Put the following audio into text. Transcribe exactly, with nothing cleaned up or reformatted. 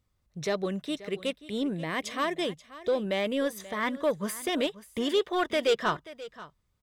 जब उनकी cricket team match हार गई तो मैंने उस फैन को गुस्से में टीवी फोड़ते देखा।